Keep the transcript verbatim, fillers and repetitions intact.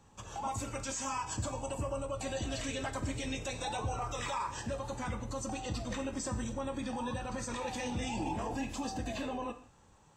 My temperature's high, coming with the flow and never get the industry, and I can pick anything that I want off the lot. Never compatible, cause I be intricate, wanna be sorry, you wanna be the one that I face, I know they can't leave me. No, they twist, they can kill them on the